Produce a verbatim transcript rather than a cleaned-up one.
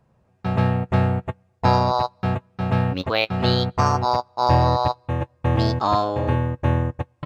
おみこえみおおおみお